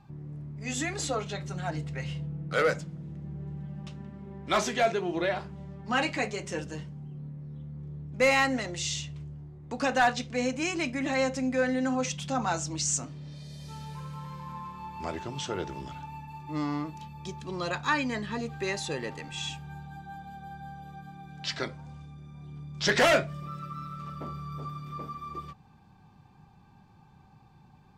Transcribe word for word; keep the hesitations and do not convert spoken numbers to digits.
Yüzüğü mü soracaktın Halit Bey? Evet. Nasıl geldi bu buraya? Marika getirdi. Beğenmemiş. Bu kadarcık bir hediyeyle Gülhayat'ın gönlünü hoş tutamazmışsın. Marika mı söyledi bunları? Hmm, git bunları aynen Halit Bey'e söyle demiş. Çıkın. Çıkın!